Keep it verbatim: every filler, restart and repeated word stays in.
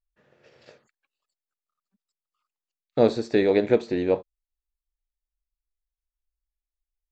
Ah, ça c'était Jürgen Klopp, c'était Liverpool.